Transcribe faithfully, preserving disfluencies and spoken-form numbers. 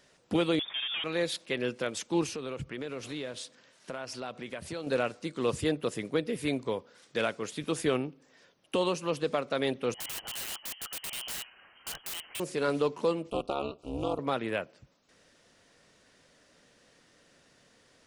Puedo informarles que en el transcurso de los primeros días, tras la aplicación del artículo ciento cincuenta y cinco de la Constitución, todos los departamentos están funcionando con total normalidad.